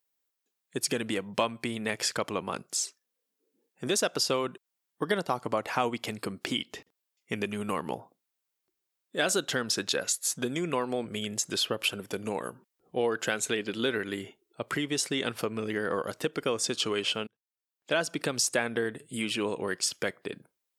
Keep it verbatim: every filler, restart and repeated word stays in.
It's going to be a bumpy next couple of months. In this episode, we're going to talk about how we can compete in the new normal. As the term suggests, the new normal means disruption of the norm, or translated literally, a previously unfamiliar or atypical situation that has become standard, usual, or expected.